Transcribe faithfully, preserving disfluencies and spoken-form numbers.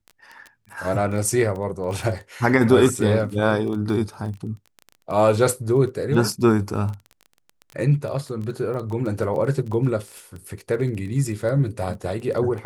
انا ناسيها برضه والله. حاجة دو إت بس يعني، هي لا يقول دو إت حاجة كده. اه جاست دو تقريبا. جاست دو إت اه. انت اصلا بتقرا الجمله، انت لو قريت الجمله في, في كتاب انجليزي فاهم، انت هتيجي اول